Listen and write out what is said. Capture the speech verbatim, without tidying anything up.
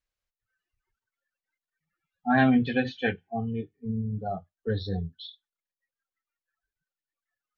I am interested only in the present.